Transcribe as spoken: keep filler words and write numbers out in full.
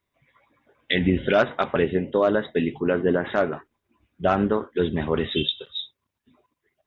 El disfraz aparece en todas las películas de la saga, dando los mejores sustos.